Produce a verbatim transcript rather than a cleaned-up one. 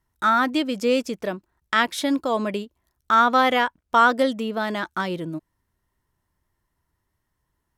ആദ്യ വിജയചിത്രം action comedy Awara Pagal Deewana ആയിരുന്നു.